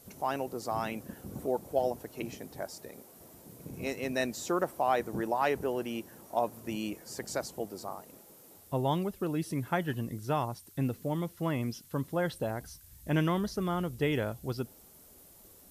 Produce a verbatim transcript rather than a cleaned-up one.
final design for qualification testing, and, and then certify the reliability of the successful design. Along with releasing hydrogen exhaust in the form of flames from flare stacks, an enormous amount of data was